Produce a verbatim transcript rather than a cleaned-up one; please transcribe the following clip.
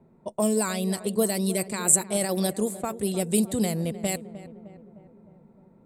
online e guadagni da casa. Era una truffa per gli ventunenne per